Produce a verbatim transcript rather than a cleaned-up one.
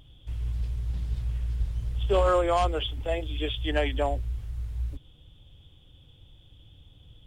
Still early on, there's some things you just, you know, you don't